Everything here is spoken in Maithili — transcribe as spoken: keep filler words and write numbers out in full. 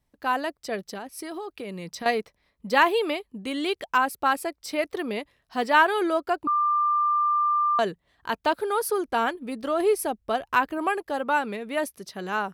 कालक चर्चा सेहो कयने छथि जाहिमे दिल्लीक आसपासक क्षेत्रमे हजारो लोकक आ तखनो सुल्तान विद्रोहीसब पर आक्रमण करबामे व्यस्त छलाह।